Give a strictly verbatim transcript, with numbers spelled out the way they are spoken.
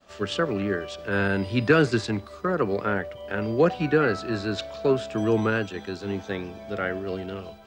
for several years, and he does this incredible act, and what he does is as close to real magic as anything that I really know.